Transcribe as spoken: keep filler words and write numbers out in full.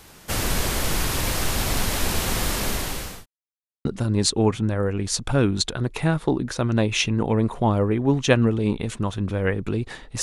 than is ordinarily supposed, and a careful examination or inquiry will generally, if not invariably,